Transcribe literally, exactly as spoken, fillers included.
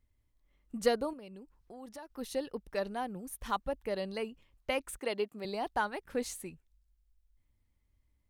ਜਦੋਂ ਮੈਨੂੰ ਊਰਜਾ ਕੁਸ਼ਲ ਉਪਕਰਨਾਂ ਨੂੰ ਸਥਾਪਤ ਕਰਨ ਲਈ ਟੈਕਸ ਕ੍ਰੈਡਿਟ ਮਿਲਿਆ ਤਾਂ ਮੈਂ ਖੁਸ਼ ਸੀ।